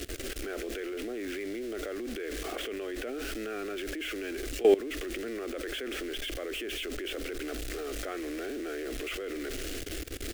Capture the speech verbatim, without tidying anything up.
Με αποτέλεσμα οι Δήμοι να καλούνται αυτονόητα να αναζητήσουν πόρους προκειμένου να ανταπεξέλθουν στις παροχές τις οποίες θα πρέπει να, να κάνουν, να προσφέρουν